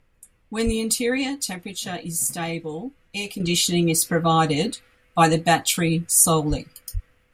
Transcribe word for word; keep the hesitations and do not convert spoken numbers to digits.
When the interior temperature is stable, air conditioning is provided by the battery solely.